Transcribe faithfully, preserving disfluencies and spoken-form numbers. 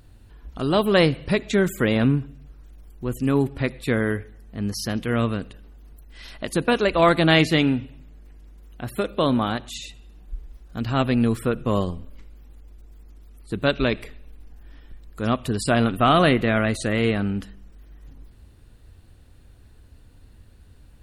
A lovely picture frame with no picture in the centre of it. It's a bit like organising a football match and having no football. It's a bit like going up to the Silent Valley, dare I say, and